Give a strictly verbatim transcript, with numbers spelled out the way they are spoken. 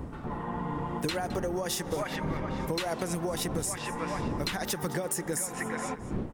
The rapper, the worshipper, for rappers and worshippers, a patch of for God seekers.